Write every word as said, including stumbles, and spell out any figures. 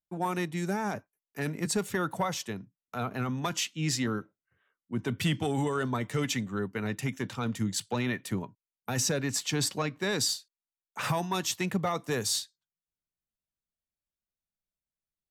want to do that? And it's a fair question. Uh, and I'm much easier with the people who are in my coaching group, and I take the time to explain it to them. I said, it's just like this. How much, think about this.